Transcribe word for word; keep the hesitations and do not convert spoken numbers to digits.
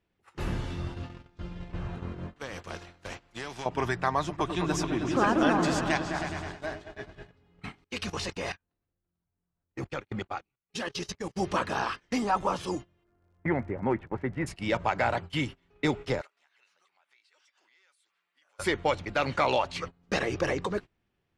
Venha, padre, vem. Eu vou aproveitar mais um pouquinho dessa bebida claro. antes que a... O que, que você quer? Eu quero que me pague. Já disse que eu vou pagar em Água Azul. E ontem à noite você disse que ia pagar aqui. Eu quero. Você pode me dar um calote. Peraí, peraí, como é que...